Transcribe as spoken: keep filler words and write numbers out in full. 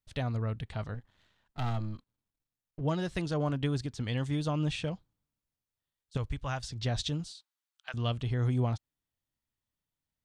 down the road to cover. Um, one of the things I want to do is get some interviews on this show. So if people have suggestions, I'd love to hear who you want to